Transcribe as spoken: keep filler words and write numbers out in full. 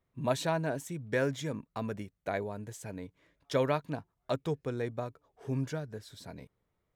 ꯃꯁꯥꯟꯅ ꯑꯁꯤ ꯕꯦꯜꯖꯤꯌꯝ ꯑꯃꯗꯤ ꯇꯥꯏꯋꯥꯟꯗ ꯁꯥꯟꯅꯩ꯫ ꯆꯥꯎꯔꯥꯛꯅ ꯑꯇꯣꯞꯄ ꯂꯩꯕꯥꯛ ꯍꯨꯝꯗ꯭ꯔꯥꯗꯁꯨ ꯁꯥꯟꯅꯩ꯫